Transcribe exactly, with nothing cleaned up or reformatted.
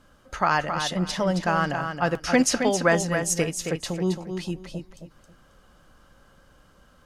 Pradesh and Telangana are the principal resident states for Telugu people.